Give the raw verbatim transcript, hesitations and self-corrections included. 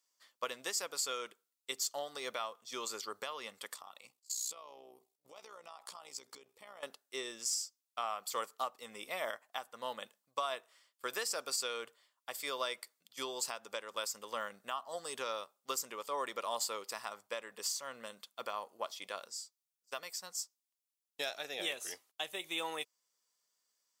But in this episode, it's only about Jules' rebellion to Connie. So whether or not Connie's a good parent is uh, sort of up in the air at the moment. But for this episode, I feel like Jules had the better lesson to learn, not only to listen to authority, but also to have better discernment about what she does. Does that make sense? Yeah, I think I yes. agree. I think the only